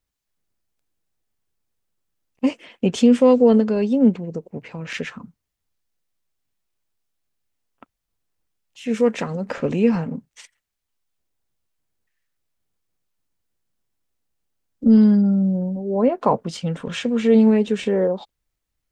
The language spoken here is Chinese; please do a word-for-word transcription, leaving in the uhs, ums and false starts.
哎，你听说过那个印度的股票市场？据说涨得可厉害了。嗯，我也搞不清楚，是不是因为就是